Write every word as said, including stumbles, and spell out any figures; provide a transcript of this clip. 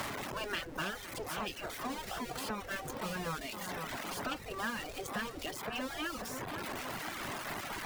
Remember to take all wholesome antibiotics. Stuffing eye is dangerous for your health.